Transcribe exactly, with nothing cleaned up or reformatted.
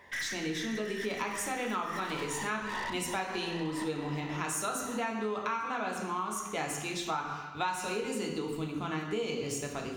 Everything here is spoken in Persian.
نشون داده که اکثر ناوگان اسنپ نسبت به این موضوع مهم حساس بودند و اغلب از ماسک، دستکش و وسایل ضد عفونی کننده استفاده